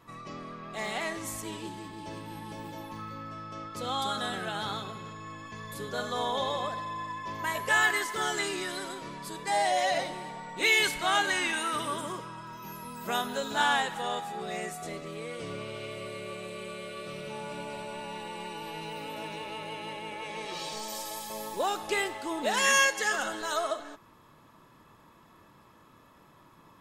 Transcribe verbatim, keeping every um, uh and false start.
and see. Turn around to the Lord. My God is calling you today. He is calling you from the life of wasted years. Walking cool.